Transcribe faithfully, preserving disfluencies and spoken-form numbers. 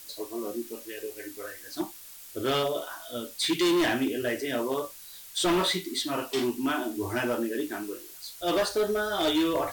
छलफलहरू प्रक्रियाहरू अगाडि बढाएका छौँ र छिटै नै हामी यसलाई चाहिँ अब संरक्षित स्मारकको रूपमा घोषणा गर्ने गरी काम गरिरहेका छौँ। वास्तवमा यो